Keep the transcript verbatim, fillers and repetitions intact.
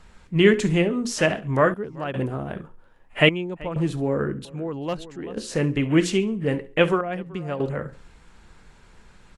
Near to him sat Margaret Liebenheim, hanging upon his words, more lustrous and bewitching than ever I had beheld her.